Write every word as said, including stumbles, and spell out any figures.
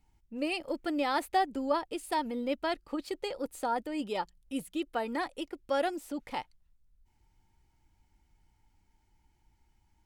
में उपन्यास दा दूआ हिस्सा मिलने पर खुश ते उत्साहत होई गेआ। इसगी पढ़ना इक परम सुख ऐ।